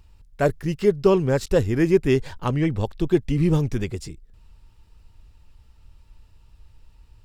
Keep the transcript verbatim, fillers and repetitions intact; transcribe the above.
তার ক্রিকেট দল ম্যাচটা হেরে যেতে আমি ওই ভক্তকে টিভি ভাঙতে দেখেছি!